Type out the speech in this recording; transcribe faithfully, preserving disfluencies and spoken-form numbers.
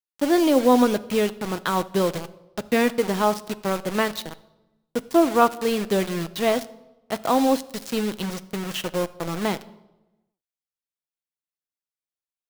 Suddenly a woman appeared from an outbuilding, apparently the housekeeper of the mansion, but so roughly and dirtily dressed as almost to seem indistinguishable from a man.